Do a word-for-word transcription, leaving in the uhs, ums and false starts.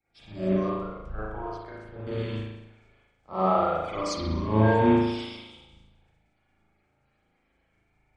More purple is good for me. Uh, throw some bones.